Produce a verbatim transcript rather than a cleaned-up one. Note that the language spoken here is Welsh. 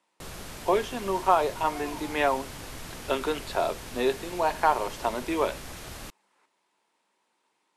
Oes enw rhai am fynd i mewn yn gyntaf, neu ydy'n well aros tan y diwedd?